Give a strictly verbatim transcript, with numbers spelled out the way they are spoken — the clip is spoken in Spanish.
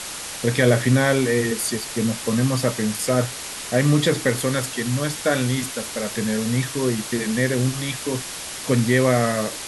porque a la final, eh, si es que nos ponemos a pensar, hay muchas personas que no están listas para tener un hijo y tener un hijo conlleva